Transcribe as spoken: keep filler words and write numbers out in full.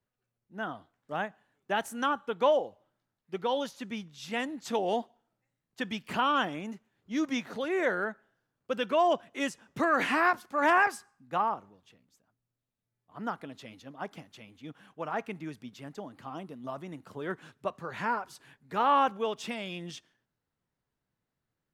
No, right? That's not the goal. The goal is to be gentle, to be kind. You be clear, but the goal is perhaps, perhaps God will change them. I'm not going to change them. I can't change you. What I can do is be gentle and kind and loving and clear, but perhaps God will change